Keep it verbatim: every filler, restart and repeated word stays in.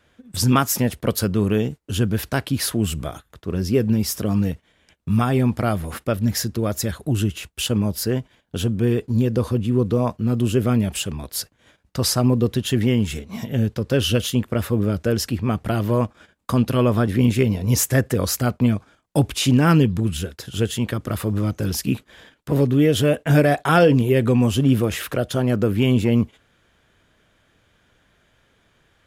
wzmacniać procedury, żeby w takich służbach, które z jednej strony mają prawo w pewnych sytuacjach użyć przemocy, żeby nie dochodziło do nadużywania przemocy. To samo dotyczy więzień. To też Rzecznik Praw Obywatelskich ma prawo kontrolować więzienia. Niestety ostatnio obcinany budżet Rzecznika Praw Obywatelskich powoduje, że realnie jego możliwość wkraczania do więzień